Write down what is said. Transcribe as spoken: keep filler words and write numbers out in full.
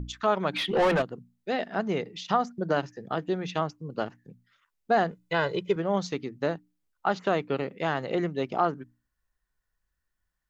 çıkarmak için oynadım. Ve hani şans mı dersin, acemi şanslı mı dersin? Ben yani iki bin on sekizde aşağı yukarı yani elimdeki az bir